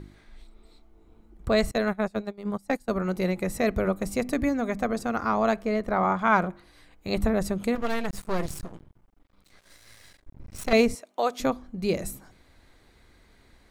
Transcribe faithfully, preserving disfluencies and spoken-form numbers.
puede ser una relación del mismo sexo, pero no tiene que ser. Pero lo que sí estoy viendo es que esta persona ahora quiere trabajar en esta relación, quiere poner el esfuerzo. seis, ocho, diez.